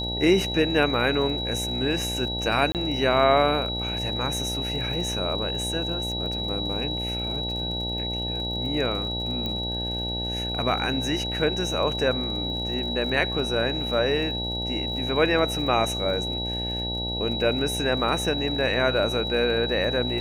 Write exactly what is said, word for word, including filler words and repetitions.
Ich bin der Meinung, es müsste dann ja... Oh, der Mars ist so viel heißer, aber ist er das? Warte mal, mein Vater erklärt mir. Hm. Aber an sich könnte es auch der, der Merkur sein, weil die, die, wir wollen ja mal zum Mars reisen. Und dann müsste der Mars ja neben der Erde, also der, der Erde am nächsten